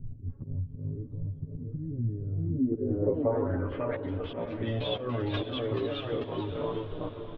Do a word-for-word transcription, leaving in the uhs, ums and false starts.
Really, uh, really, uh,